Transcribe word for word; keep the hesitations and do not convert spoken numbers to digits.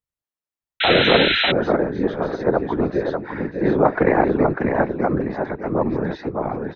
Les esglésies eren boniques i es va crear i van crear també l'administrativa municipal.